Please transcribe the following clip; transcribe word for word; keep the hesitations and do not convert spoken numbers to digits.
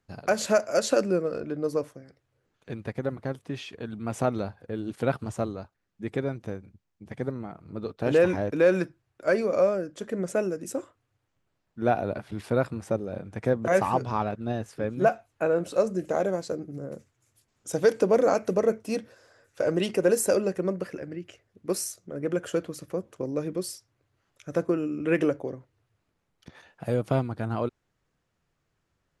لا لا. اشهد اشهد لن- للنظافة يعني. انت كده ما اكلتش المسله، الفراخ مسله دي كده، انت انت كده ما ما دقتهاش اللي هي في اللي هي حياتك. اللي... ايوه اه تشيكن مسلة دي صح. لا لا، في الفراخ مسله، انت كده عارف. بتصعبها على الناس، فاهمني؟ لا انا مش قصدي، انت عارف عشان سافرت بره، قعدت بره كتير. في امريكا، ده لسه اقول لك المطبخ الامريكي، بص ما اجيب لك شويه وصفات والله، بص هتاكل رجلك ورا. ايوه فاهمك. انا هقول